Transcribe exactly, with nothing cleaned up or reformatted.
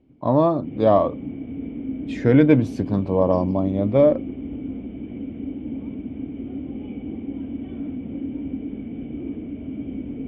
Ama ya şöyle de bir sıkıntı var Almanya'da.